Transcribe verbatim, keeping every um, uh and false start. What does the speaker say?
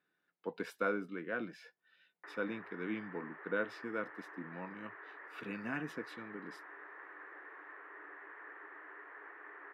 potestades legales. Es alguien que debe involucrarse, dar testimonio, frenar esa acción del Estado.